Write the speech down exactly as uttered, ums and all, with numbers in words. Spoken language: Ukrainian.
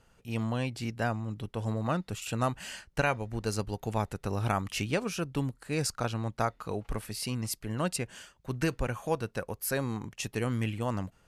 І ми дійдемо до того моменту, що нам треба буде заблокувати Телеграм. Чи є вже думки, скажімо так, у професійній спільноті, куди переходити оцим чотирьом мільйонам?